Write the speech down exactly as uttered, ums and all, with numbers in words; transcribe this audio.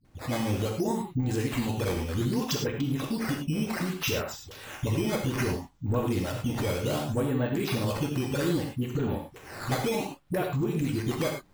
На мой закон независимого управления ведутся такие дискуссии не сейчас. Во время, причем, во время, никогда военная агрессия на востоке Украины и в Крыму. О том, как выглядит и как